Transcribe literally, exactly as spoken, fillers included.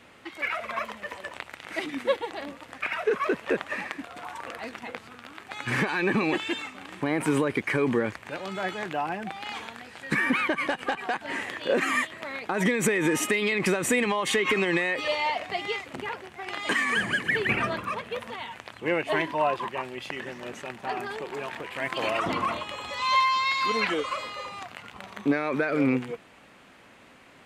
Okay. I know. Lance is like a cobra. That one back there dying? I was gonna say, is it stinging? Because I've seen them all shaking their neck. Yeah, if they get go to the like, what is that? We have a tranquilizer gun we shoot him with sometimes, uh-huh. but we don't put tranquilizer in it. What do we do? No, that one.